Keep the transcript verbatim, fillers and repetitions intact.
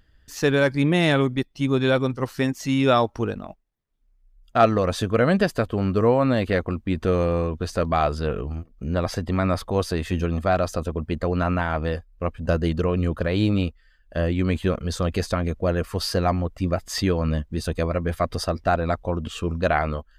Se la Crimea l'obiettivo della controffensiva oppure no? Allora, sicuramente è stato un drone che ha colpito questa base. Nella settimana scorsa, dieci giorni fa, era stata colpita una nave proprio da dei droni ucraini. Eh, io mi, mi sono chiesto anche quale fosse la motivazione, visto che avrebbe fatto saltare l'accordo sul grano.